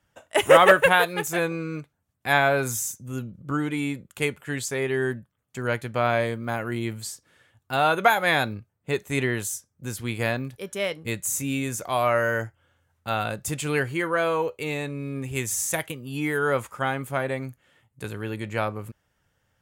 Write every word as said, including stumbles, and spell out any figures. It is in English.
Robert Pattinson as the broody Caped Crusader, directed by Matt Reeves. Uh, the Batman hit theaters this weekend. It did. It sees our uh, titular hero in his second year of crime fighting. Does a really good job of